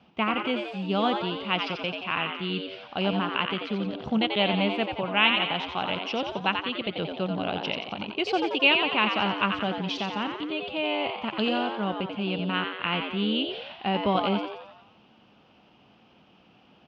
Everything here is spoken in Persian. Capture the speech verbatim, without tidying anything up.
درد زیادی تجربه کردید؟ آیا مقعدتون خون قرمز پررنگ ازش خارج شد؟ خب وقتی که به دکتر مراجعه کنید. یه سوال دیگه هم که از افراد میشنوم اینه که آیا رابطه مقعدی باعث